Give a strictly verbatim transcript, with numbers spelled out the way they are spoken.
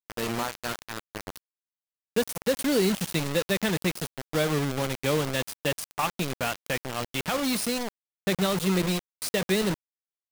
they might not have. That's that's really interesting. That that kind of takes us right where we want to go, and that's that's talking about technology. How are you seeing technology maybe step in and